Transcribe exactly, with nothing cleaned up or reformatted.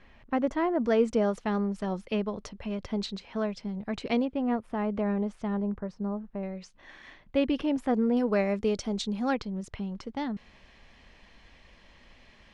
By the time the Blaisdells found themselves able to pay attention to Hillerton or to anything outside their own astounding personal affairs, they became suddenly aware of the attention Hillerton was paying to them.